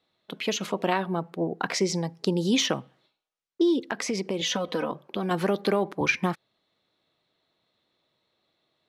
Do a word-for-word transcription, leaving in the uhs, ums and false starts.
το πιο σοφό πράγμα που αξίζει να κυνηγήσω, ή αξίζει περισσότερο το να βρω τρόπους να